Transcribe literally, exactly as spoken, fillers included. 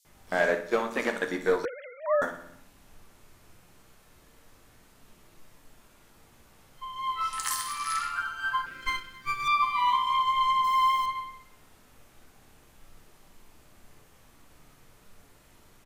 Alright, I don't think I'm going to be building anymore.